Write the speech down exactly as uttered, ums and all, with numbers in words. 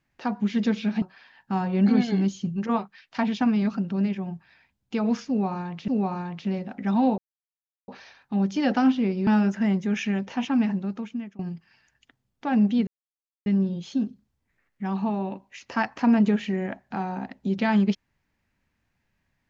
它不是就是很啊、呃、圆柱形的形状，嗯、它是上面有很多那种雕塑啊、塑啊之类的。然后我记得当时有一个重要的特点，就是它上面很多都是那种断臂的女性，然后他他们就是呃以这样一个